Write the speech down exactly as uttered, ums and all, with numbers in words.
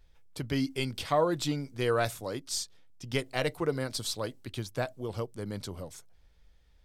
to be encouraging their athletes to get adequate amounts of sleep because that will help their mental health.